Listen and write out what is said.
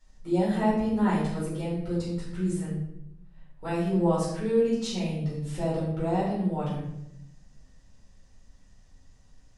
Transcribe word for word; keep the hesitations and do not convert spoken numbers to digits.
The unhappy Knight was again put into prison, where he was cruelly chained and fed on bread and water.